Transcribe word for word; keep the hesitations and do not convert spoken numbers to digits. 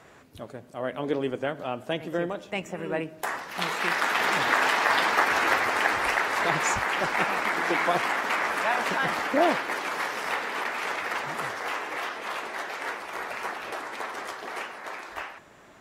Okay. All right. I'm going to leave it there. Um, thank, thank you very you. much. Thanks, everybody. Thanks. Thanks. Good fun. That was fun. Yeah.